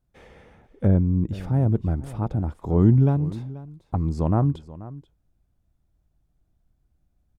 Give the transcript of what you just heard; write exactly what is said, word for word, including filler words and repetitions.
Ähm, ich fahre ja mit meinem Vater nach Grönland am Sonnabend.